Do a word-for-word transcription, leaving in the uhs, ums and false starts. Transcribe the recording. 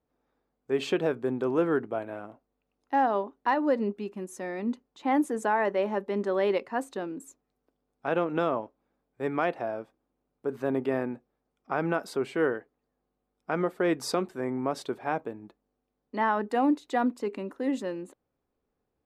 They should have been delivered by now. Oh, I wouldn't be concerned. Chances are they have been delayed at customs. I don't know. They might have. But then again, I'm not so sure. I'm afraid something must have happened. Now, don't jump to conclusions.